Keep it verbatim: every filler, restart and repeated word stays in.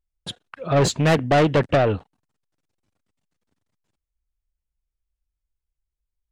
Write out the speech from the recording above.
a snake by the tail.